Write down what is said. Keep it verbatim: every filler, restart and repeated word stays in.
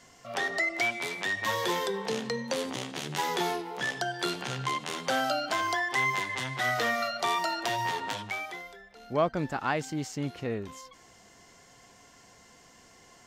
Welcome to I C C Kids.